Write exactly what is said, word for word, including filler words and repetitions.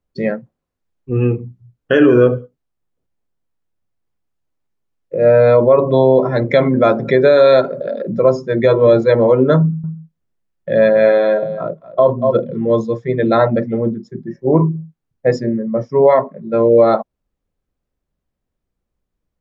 يعني. امم حلو ده. آه برضو هنكمل بعد كده. آه، دراسة الجدوى زي ما قلنا. آه، قبض الموظفين اللي عندك لمدة ست شهور، بحيث إن المشروع اللي هو